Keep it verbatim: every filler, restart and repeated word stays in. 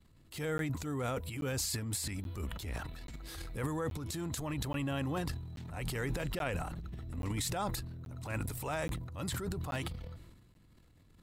Carried throughout U S M C Boot Camp. Everywhere Platoon twenty twenty-nine went, I carried that guide on. And when we stopped, I planted the flag, unscrewed the pike,